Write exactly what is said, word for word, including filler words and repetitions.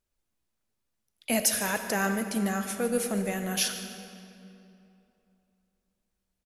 Er trat damit die Nachfolge von Werner Sch